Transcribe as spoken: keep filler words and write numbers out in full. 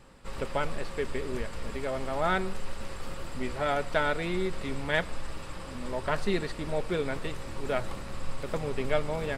depan S P B U ya. Jadi kawan-kawan bisa cari di map lokasi Rizky Mobil, nanti udah ketemu, tinggal mau yang